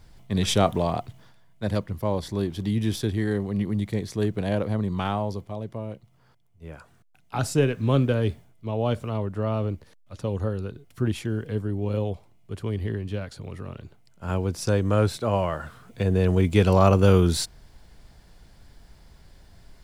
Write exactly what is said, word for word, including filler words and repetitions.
in his shot block. That helped him fall asleep. So do you just sit here when you when you can't sleep and add up how many miles of poly pipe? Yeah. I said it Monday. My wife and I were driving. I told her that pretty sure every well between here and Jackson was running. I would say most are. And then we get a lot of those